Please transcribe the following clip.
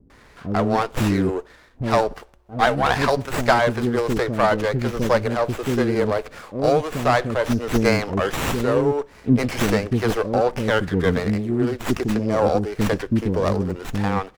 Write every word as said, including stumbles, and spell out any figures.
I want to help. I want to help this guy with his real estate project because it's like it helps the city, and like all the side quests in this game are so interesting because they're all character driven, and you really just get to know all the eccentric people that live in this town.